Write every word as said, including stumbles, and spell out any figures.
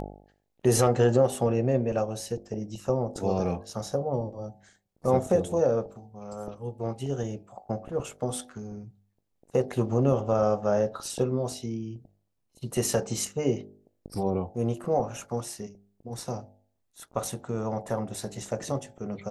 Les ingrédients sont les mêmes, mais la recette, elle est différente, ouais, Voilà, sincèrement. Ouais. En fait, ouais, exactement. euh, pour euh, rebondir et pour conclure, je pense que en fait, le bonheur va, va être seulement si, si tu es satisfait Voilà. uniquement. Je pense que c'est bon ça. Parce que en termes de satisfaction, tu peux ne pas